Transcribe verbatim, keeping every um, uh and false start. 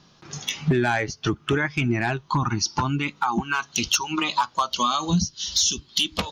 La estructura general corresponde a una techumbre a cuatro aguas, subtipo